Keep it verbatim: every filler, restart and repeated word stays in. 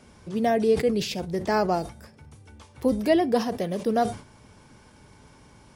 විනාඩියක නිශ්ශබ්දතාවක්. පුද්ගල ඝාතන තුනක්